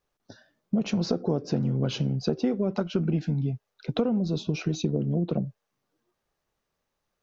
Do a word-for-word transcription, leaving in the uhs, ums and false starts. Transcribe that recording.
Мы очень высоко оцениваем вашу инициативу, а также брифинги, которые мы заслушали сегодня утром.